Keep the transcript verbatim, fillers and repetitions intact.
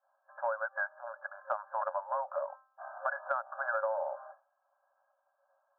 toilet, there seems to be some sort of a logo, but it's not clear at all.